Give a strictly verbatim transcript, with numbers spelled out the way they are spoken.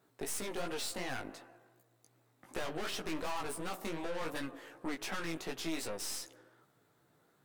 They seem to understand that worshiping God is nothing more than returning to Jesus.